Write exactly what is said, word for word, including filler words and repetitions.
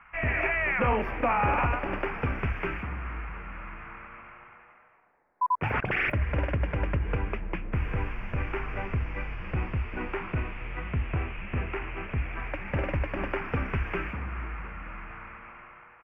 Don't stop.